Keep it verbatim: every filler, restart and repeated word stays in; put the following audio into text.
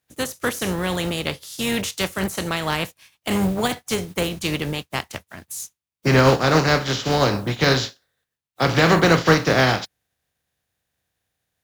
this person really made a huge difference in my life, and what did they do to make that difference? You know, I don't have just one, because I've never been afraid to ask.